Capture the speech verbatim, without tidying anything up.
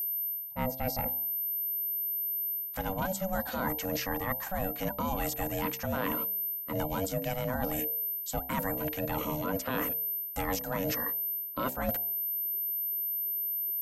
And stay safe. For the ones who work hard to ensure their crew can always go the extra mile, and the ones who get in early so everyone can go home on time, there's Grainger, offering...